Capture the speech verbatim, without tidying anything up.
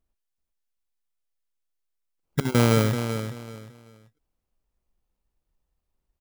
Hıı.